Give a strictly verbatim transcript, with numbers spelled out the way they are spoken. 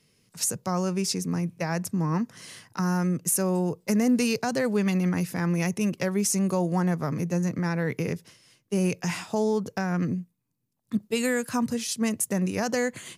Paulovich is my dad's mom. Um, so, and then the other women in my family, I think every single one of them, it doesn't matter if they hold um, bigger accomplishments than the other.